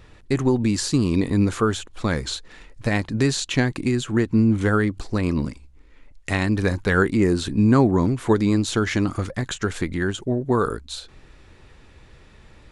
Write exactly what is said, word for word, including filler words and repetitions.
It will be seen in the first place that this check is written very plainly, and that there is no room for the insertion of extra figures or words.